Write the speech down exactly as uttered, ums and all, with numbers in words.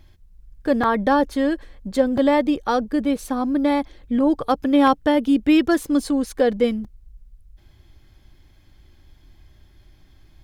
Canada च जंगलै दी अग्ग दे सामनै लोक अपने आपै गी बेबस मसूस करदे न।